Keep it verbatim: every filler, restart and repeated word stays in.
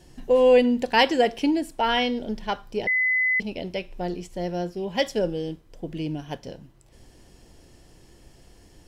Und reite seit Kindesbeinen und habe die Technik entdeckt, weil ich selber so Halswirbelprobleme hatte.